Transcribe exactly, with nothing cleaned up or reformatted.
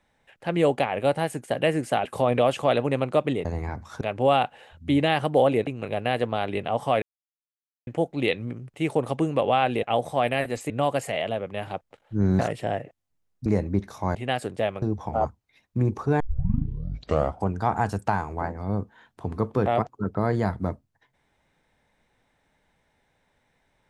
ถ้ามีโอกาสก็ถ้าศึกษาได้ศึกษาคอยดอชคอยอะไรพวกนี้มันก็เป็นเหรียญอะไรครับคือกันเพราะว่าปีหน้าเขาบอกว่าเหรียญเหมือนกันน่าจะมาเหรียญเอาคอยเป็นพวกเหรียญที่คนเขาเพิ่งแบบว่าเหรียญเอาคอยน่าจะสินนอกกระแสอะไรแบบเนี้ยครับอืมใช่ใช่เหรียญบิตคอยที่น่าสนใจมันคือผมอะมีเพื่อนแต่คนก็อาจจะต่างวัยเพราะผมก็เปิดกว้างครับแล้วก็อยากแบบ